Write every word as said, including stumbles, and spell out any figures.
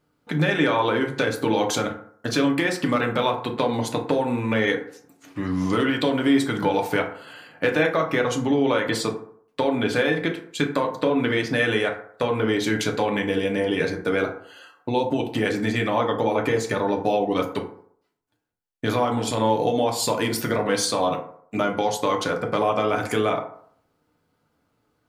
Neljä alle yhteistuloksen. Et siellä on keskimäärin pelattu tuommoista tonni, yli tonni viisikymmentä golfia. Et eka kierros Blue Lakeissa tonni seitsemänkymmentä, sitten tonni viisikymmentäneljä, tonni viisikymmentäyksi ja tonni neljäkymmentäneljä sitten vielä loput kiesit, niin siinä on aika kovalla keskiarvolla paukutettu. Ja Simon sanoo omassa Instagramissaan näin postauksen, että pelaa tällä hetkellä